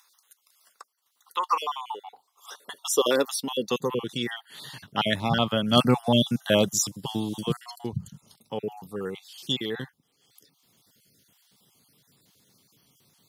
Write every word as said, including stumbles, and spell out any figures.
Totoro. So I have a small Totoro here. I have another one that's blue over here.